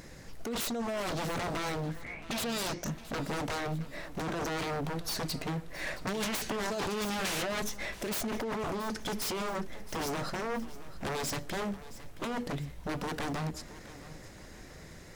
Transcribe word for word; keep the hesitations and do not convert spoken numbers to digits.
Точно мало его рабани, и за это обладание благодарен будь судьбе. Можешь при владении сжать тростниковой глотки тела, ты вздохнул, а не запел, это ли не благодать?